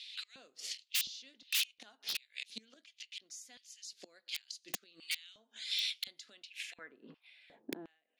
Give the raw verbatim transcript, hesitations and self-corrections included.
growth should pick up here. If you look at the consensus forecast between now and twenty forty, uh,